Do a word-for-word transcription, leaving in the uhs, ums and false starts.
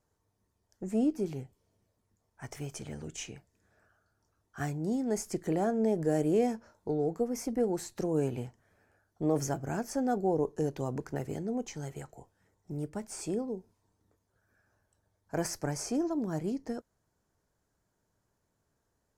«Видели?» — ответили лучи. «Они на стеклянной горе логово себе устроили, но взобраться на гору эту обыкновенному человеку не под силу». Расспросила Марита